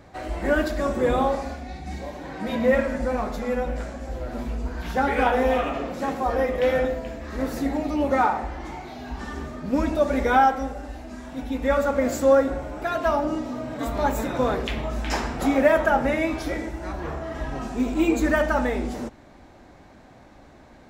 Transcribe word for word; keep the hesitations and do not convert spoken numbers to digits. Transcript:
Grande campeão, Mineiro de Planaltina, Jacaré, já falei dele. E o segundo lugar, muito obrigado e que Deus abençoe cada um dos participantes, diretamente e indiretamente.